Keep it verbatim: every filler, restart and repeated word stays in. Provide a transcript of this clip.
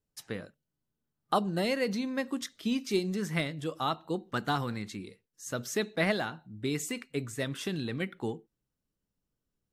Pair. अब नए regime में कुछ की चेंजेस हैं जो आपको पता होने चाहिए। सबसे पहला, बेसिक एग्जेम्पशन लिमिट को